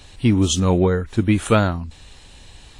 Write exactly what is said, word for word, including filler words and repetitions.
He was nowhere to be found.